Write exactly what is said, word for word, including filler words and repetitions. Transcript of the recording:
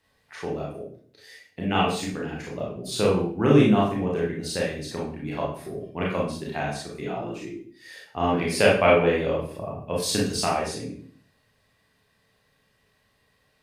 level and not a supernatural level. So really nothing what they're going to say is going to be helpful when it comes to the task of theology, um, except by way of, uh, of synthesizing